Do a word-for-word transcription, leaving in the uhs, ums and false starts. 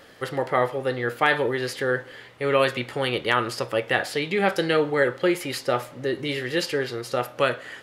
was more powerful than your five volt resistor, it would always be pulling it down and stuff like that. So you do have to know where to place these stuff, the, these resistors and stuff. But